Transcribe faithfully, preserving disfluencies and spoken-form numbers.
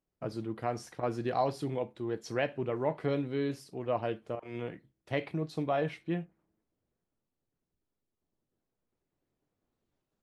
Also du kannst quasi dir aussuchen, ob du jetzt Rap oder Rock hören willst oder halt dann Techno zum Beispiel.